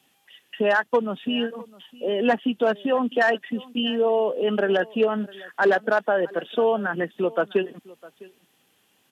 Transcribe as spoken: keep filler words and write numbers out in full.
se ha conocido eh, la situación que ha existido en relación a la trata de personas, la explotación